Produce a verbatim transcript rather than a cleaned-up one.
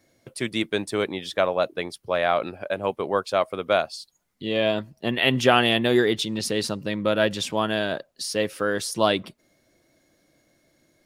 too deep into it, and you just got to let things play out and, and hope it works out for the best. Yeah. And, and Johnny, I know you're itching to say something, but I just want to say first, like,